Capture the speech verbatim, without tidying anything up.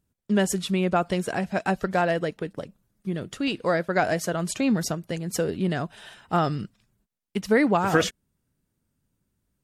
message me about things that I, I forgot I like would like, you know, tweet, or I forgot I said on stream or something. And so, you know, um, it's very wild. The first